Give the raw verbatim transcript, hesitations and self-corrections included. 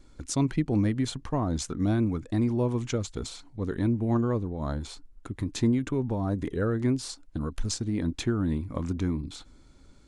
that some people may be surprised that men with any love of justice, whether inborn or otherwise, could continue to abide the arrogance and rapacity and tyranny of the Dunes.